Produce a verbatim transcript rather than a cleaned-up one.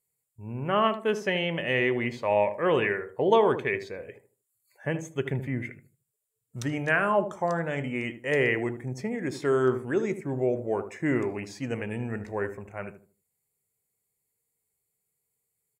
Not the same A we saw earlier, a lowercase a, hence the confusion. The now Car ninety-eight A would continue to serve really through World War Two. We see them in inventory from time to time.